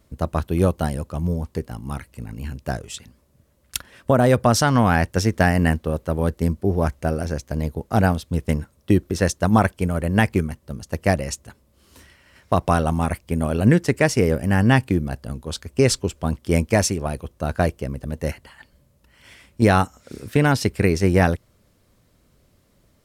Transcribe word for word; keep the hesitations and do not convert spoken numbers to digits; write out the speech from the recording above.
tapahtui jotain, joka muutti tämän markkinan ihan täysin. Voidaan jopa sanoa, että sitä ennen tuota voitiin puhua tällaisesta niin kuin Adam Smithin tyyppisestä markkinoiden näkymättömästä kädestä vapailla markkinoilla. Nyt se käsi ei ole enää näkymätön, koska keskuspankkien käsi vaikuttaa kaikkeen, mitä me tehdään. Ja finanssikriisin jälkeen